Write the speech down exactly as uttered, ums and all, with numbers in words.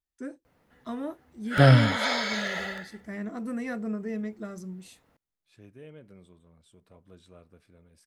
Ama yediğimiz güzeldi gerçekten. Yani Adana'yı Adana'da yemek lazımmış. Şeyde yemediniz o zaman, şu tablacılarda filan eski.